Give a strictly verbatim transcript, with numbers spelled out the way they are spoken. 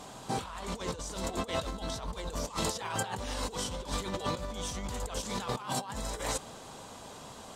还为了生活，为了梦想，为了放下单。或许有天我们必须要去那八环。